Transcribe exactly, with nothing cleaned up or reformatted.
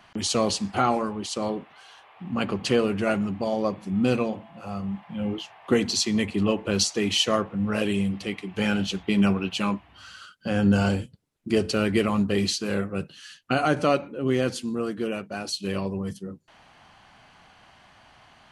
We saw some power. We saw Michael Taylor driving the ball up the middle. Um, you know, it was great to see Nicky Lopez stay sharp and ready and take advantage of being able to jump and uh, get uh, get on base there. But I, I thought we had some really good at-bats today all the way through.